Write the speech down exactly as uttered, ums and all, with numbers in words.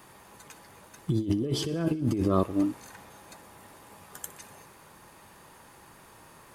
Yella kra i d-iḍerrun.